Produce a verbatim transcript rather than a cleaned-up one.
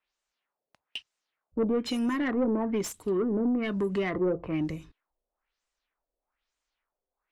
Odiechieng' mar ariyo mar dhi skul, nomiya buge ariyo kende.